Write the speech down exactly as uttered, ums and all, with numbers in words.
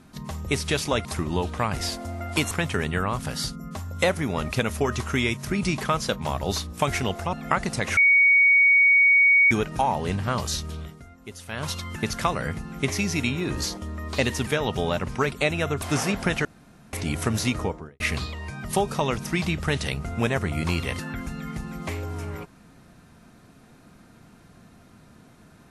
It's just like True Low Price. It's printer in your office. Everyone can afford to create three D concept models, functional prop architecture, do it all in-house. It's fast, it's color, it's easy to use, and it's available at a break any other. The Z Printer from Z Corporation. Full color three D printing whenever you need it.